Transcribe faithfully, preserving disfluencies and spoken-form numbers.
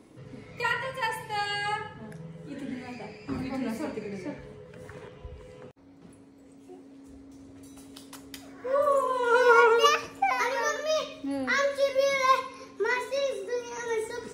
त्यातच असतं.